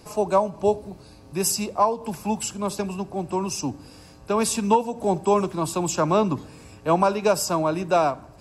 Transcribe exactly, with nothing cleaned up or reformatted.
afogar um pouco desse alto fluxo que nós temos no contorno sul. Então esse novo contorno que nós estamos chamando é uma ligação ali da,